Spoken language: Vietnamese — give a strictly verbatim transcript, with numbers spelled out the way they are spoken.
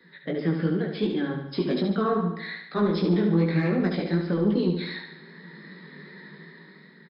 Tại vì sáng sớm là chị chị phải trông con, con nhà chị cũng được mười tháng, và chạy sáng sớm thì